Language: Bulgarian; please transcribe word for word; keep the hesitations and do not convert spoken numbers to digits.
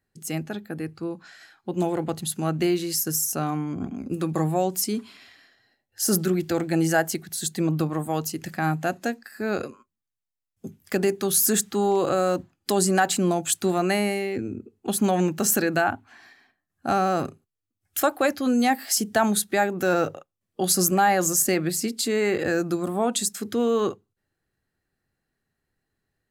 център, където отново работим с младежи, с ам, доброволци, с другите организации, които също имат доброволци и така нататък, където също а, този начин на общуване е основната среда. А, това, което някакси там успях да осъзная за себе си, че доброволчеството